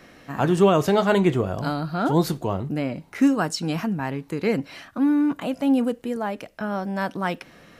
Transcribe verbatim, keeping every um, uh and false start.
아주 좋아요. 생각하는 게 좋아요. Uh-huh. 좋은 습관. 네. 그 와중에 한 말들은 um, I think it would be like uh, not like